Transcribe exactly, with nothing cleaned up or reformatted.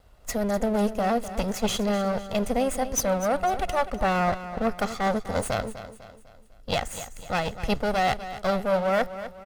to another week of Things You Should Know. In today's episode, we're going to talk about workaholism. Yes, right, people that overwork